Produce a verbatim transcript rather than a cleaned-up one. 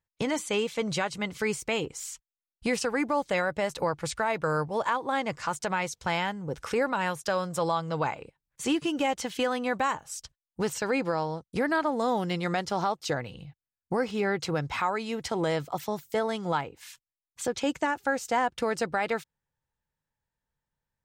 in a safe and judgment-free space. Your Cerebral therapist or prescriber will outline a customized plan with clear milestones along the way, so you can get to feeling your best. With Cerebral, you're not alone in your mental health journey. We're here to empower you to live a fulfilling life. So take that first step towards a brighter